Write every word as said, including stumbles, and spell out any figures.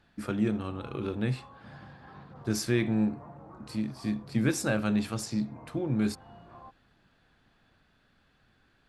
verlieren oder oder nicht. Deswegen, die die die wissen einfach nicht, was sie tun müssen.